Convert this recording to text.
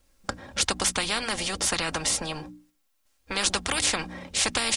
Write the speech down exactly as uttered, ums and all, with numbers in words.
что постоянно вьются рядом с ним. Между прочим, считая